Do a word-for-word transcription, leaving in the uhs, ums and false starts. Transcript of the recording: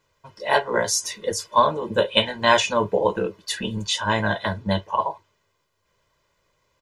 Mount Everest is found on the international border between China and Nepal.